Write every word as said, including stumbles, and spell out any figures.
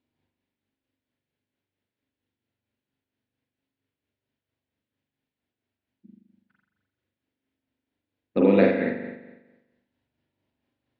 طب اقول لك حاجه.